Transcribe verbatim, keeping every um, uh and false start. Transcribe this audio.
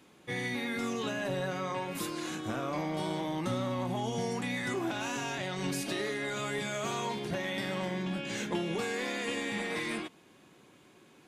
You left, I wanna hold you high and steal your pain away.